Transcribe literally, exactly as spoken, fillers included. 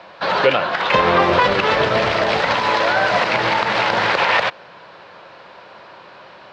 Good night.